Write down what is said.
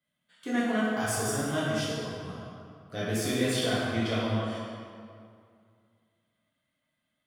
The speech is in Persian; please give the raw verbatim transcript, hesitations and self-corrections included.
که نکنم اساساً من اشتباه کنم. در بسیاری از شهرهای جهان